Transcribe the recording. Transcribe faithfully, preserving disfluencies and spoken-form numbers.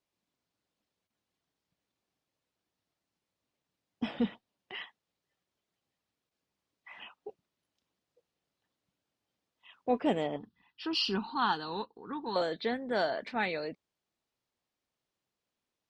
我可能说实话的，我如果真的突然有一